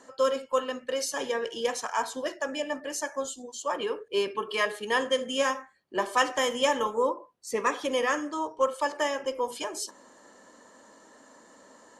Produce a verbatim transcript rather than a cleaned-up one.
actores con la empresa y a, y a, a su vez también la empresa con sus usuarios, eh, porque al final del día la falta de diálogo se va generando por falta de, de confianza.